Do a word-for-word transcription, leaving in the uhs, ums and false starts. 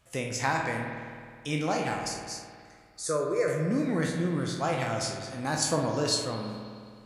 things happen in lighthouses. So we have numerous, numerous lighthouses, and that's from a list from